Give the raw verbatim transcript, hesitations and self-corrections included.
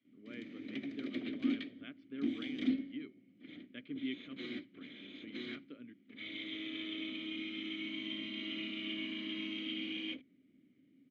Away, but maybe they're unreliable. That's their brand to you. That can be a company's brand, and so you have to under.